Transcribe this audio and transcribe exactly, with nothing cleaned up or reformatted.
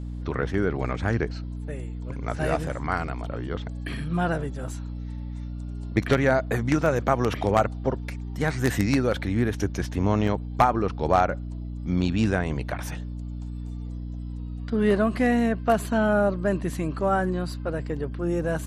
Tú resides en Buenos Aires. Sí, Buenos Una ciudad Aires. hermana, maravillosa. Maravillosa. Victoria, viuda de Pablo Escobar, ¿por qué te has decidido a escribir este testimonio, Pablo Escobar, mi vida y mi cárcel? Tuvieron que pasar veinticinco años para que yo pudiera